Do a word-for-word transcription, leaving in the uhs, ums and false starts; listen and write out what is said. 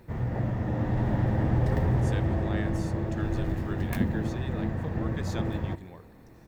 Second glance, in terms of improving accuracy, like footwork is something you can work.